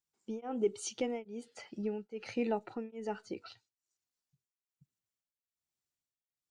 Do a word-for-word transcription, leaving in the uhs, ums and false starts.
Bien des psychanalystes y ont écrit leurs premiers articles.